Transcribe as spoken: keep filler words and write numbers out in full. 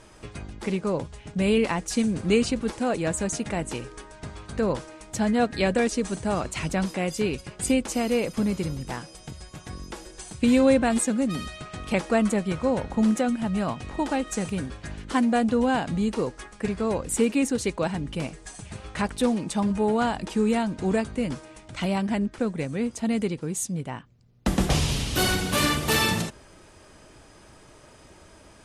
그리고 매일 아침 네 시부터 여섯 시까지, 또 저녁 여덟 시부터 자정까지 세 차례 보내드립니다. 브이오에이 방송은 객관적이고 공정하며 포괄적인 한반도와 미국 그리고 세계 소식과 함께 각종 정보와 교양, 오락 등 다양한 프로그램을 전해드리고 있습니다.